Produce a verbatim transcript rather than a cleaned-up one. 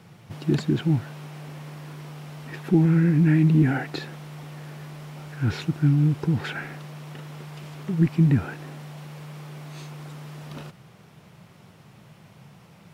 Just this one. four hundred ninety yards. Gotta slip in a little closer. But we can do it.